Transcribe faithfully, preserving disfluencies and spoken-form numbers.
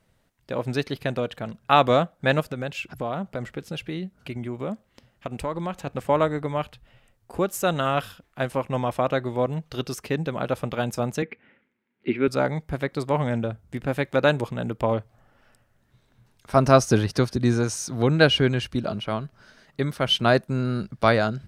der offensichtlich kein Deutsch kann. Aber Man of the Match war beim Spitzenspiel gegen Juve, hat ein Tor gemacht, hat eine Vorlage gemacht, kurz danach einfach nochmal Vater geworden, drittes Kind im Alter von dreiundzwanzig. Ich würde sagen, perfektes Wochenende. Wie perfekt war dein Wochenende, Paul? Fantastisch. Ich durfte dieses wunderschöne Spiel anschauen. Im verschneiten Bayern.